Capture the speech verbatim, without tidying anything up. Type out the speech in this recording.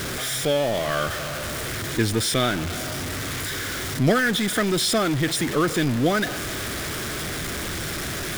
far is the sun. More energy from the sun hits the Earth in one